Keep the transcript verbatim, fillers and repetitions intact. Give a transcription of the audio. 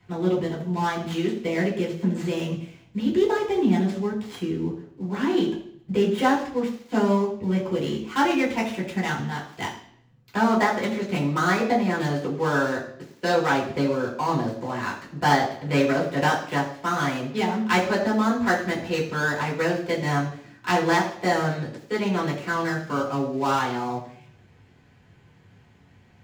A little bit of lime juice there to give some zing. Maybe my bananas were too ripe. They just were so liquidy. How did your texture turn out in that step? Oh, that's interesting. My bananas were so ripe they were almost black, but they roasted up just fine. Yeah. I put them on parchment paper. I roasted them. I left them sitting on the counter for a while.